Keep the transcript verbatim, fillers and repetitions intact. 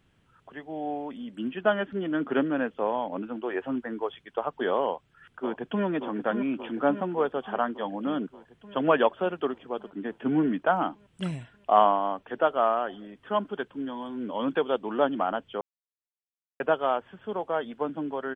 그리고 이 민주당의 승리는 그런 면에서 어느 정도 예상된 것이기도 하고요. 그 대통령의 정당이 중간 선거에서 잘한 경우는 정말 역사를 돌이켜봐도 굉장히 드뭅니다. 네. 아, 게다가 이 트럼프 대통령은 어느 때보다 논란이 많았죠. 게다가 스스로가 이번 선거를